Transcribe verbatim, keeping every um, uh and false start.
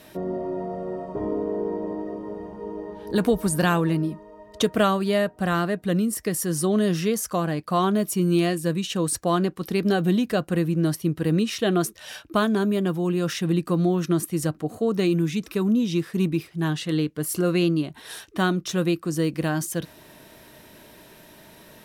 Lepo pozdravljeni. Čeprav je prave planinske sezone že skoraj konec in je za višje vzpone potrebna velika previdnost in premišljenost, pa nam je na voljo še veliko možnosti za pohode in užitke v nižjih hribih naše lepe Slovenije. Tam človeku zaigra srce.